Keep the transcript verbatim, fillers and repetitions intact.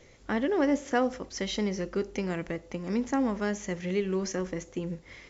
I don't know whether self obsession is a good thing or a bad thing I mean some of us have really low self esteem